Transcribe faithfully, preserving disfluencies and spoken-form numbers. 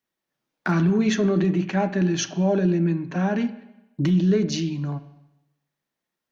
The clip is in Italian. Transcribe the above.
A lui sono dedicate le scuole elementari di Legino.